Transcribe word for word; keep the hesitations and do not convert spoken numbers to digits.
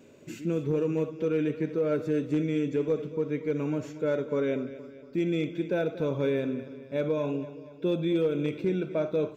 বিষ্ণু ধর্মোত্তরে লিখিত আছে, যিনি জগৎপতিকে নমস্কার করেন তিনি কৃতার্থ হয়েন এবং তদীয় নিখিল পাতক